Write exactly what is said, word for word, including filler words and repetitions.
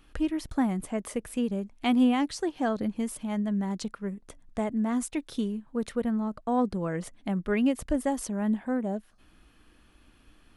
Peter's plans had succeeded, and he actually held in his hand the magic root, that master key which would unlock all doors and bring its possessor unheard of.